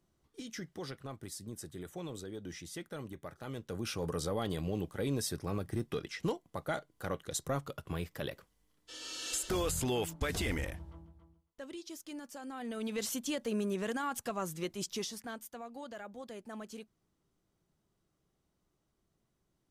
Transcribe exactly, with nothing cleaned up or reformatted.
И чуть позже к нам присоединится телефоном заведующий сектором Департамента высшего образования МОН Украины Светлана Критович. Но пока короткая справка от моих коллег. сто слов по теме. Таврический национальный университет имени Вернадского с две тысячи шестнадцатого года работает на материке.